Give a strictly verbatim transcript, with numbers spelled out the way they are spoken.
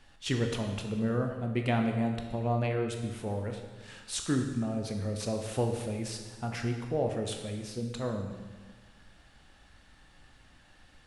She returned to the mirror and began again to put on airs before it, scrutinising herself full face and three-quarters face in turn.